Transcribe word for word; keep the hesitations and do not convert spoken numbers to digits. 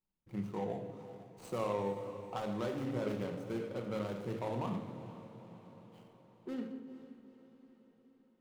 control. So I'd let you bet against it, and then I'd take all the money. Mm.